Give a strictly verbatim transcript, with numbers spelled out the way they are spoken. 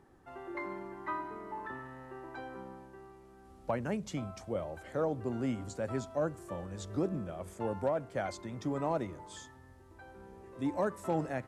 By nineteen twelve, Harold believes that his ArcPhone is good enough for broadcasting to an audience. The ArcPhone X